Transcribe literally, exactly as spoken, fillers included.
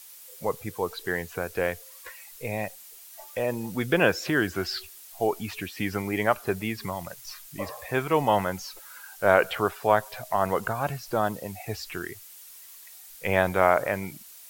what people experienced that day. And and we've been in a series this whole Easter season leading up to these moments, these pivotal moments uh, to reflect on what God has done in history. And uh, and